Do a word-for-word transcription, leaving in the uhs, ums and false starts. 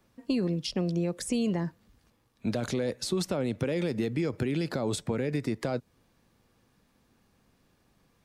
i ugljičnog dioksida. Dakle, sustavni pregled je bio prilika usporediti ta